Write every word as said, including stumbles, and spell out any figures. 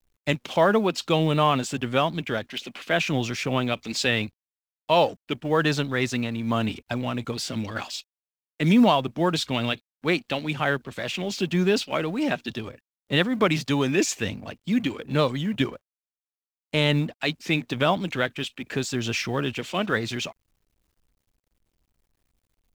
And part of what's going on is the development directors, the professionals are showing up and saying, oh, the board isn't raising any money. I want to go somewhere else. And meanwhile, the board is going like, wait, don't we hire professionals to do this? Why do we have to do it? And everybody's doing this thing like you do it. No, you do it. And I think development directors, because there's a shortage of fundraisers,